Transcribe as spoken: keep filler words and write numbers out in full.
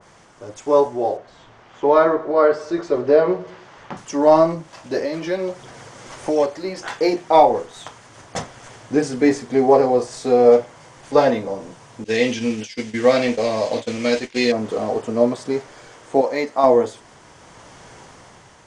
uh, twelve volts. So I require six of them to run the engine for at least eight hours. This is basically what I was uh, planning on. The engine should be running uh, automatically and uh, autonomously for eight hours.